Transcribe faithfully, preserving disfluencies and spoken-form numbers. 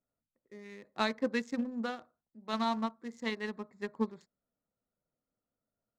Eee, arkadaşımın da bana anlattığı şeylere bakacak olurs